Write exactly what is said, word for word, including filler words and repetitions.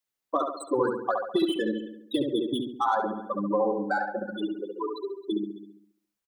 but the storage partition simply keeps items from rolling back into the virtual C.